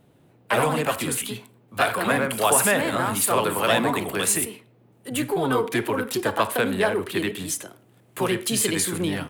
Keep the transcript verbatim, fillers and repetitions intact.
Alors on est parti au ski. Bah quand même trois semaines, hein, histoire de vraiment décompresser. Du coup, on a opté pour le petit appart familial au pied des pistes. Pour les petits, c'est des souvenirs.